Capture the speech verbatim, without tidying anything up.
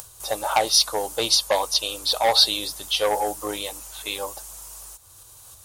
Washington High School baseball teams also use the Joe O'Brien Field.